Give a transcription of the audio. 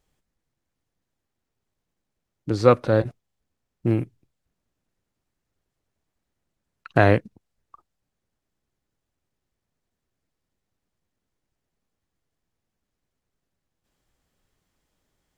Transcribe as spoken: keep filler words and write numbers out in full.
بالظبط اهي. مم. اهي.